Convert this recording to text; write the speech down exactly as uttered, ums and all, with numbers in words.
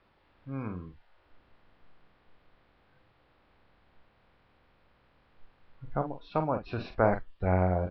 Hmm. Some might suspect that